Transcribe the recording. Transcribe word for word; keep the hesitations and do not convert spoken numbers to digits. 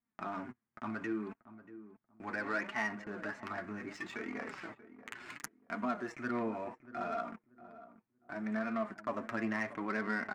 Um, I'm gonna do, I'm gonna do whatever I can to the best of my abilities to show you guys. So I bought this little, uh, I mean, I don't know if it's called a putty knife or whatever.